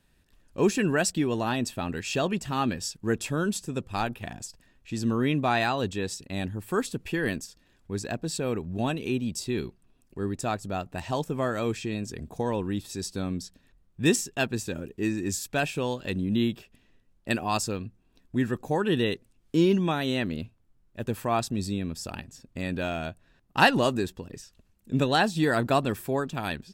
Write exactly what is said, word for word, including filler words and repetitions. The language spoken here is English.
Ocean Rescue Alliance founder Shelby Thomas returns to the podcast. She's a marine biologist, and her first appearance was episode one eighty-two, where we talked about the health of our oceans and coral reef systems. This episode is, is special and unique and awesome. We recorded it in Miami at the Frost Museum of Science, and uh, I love this place. In the last year, I've gone there four times,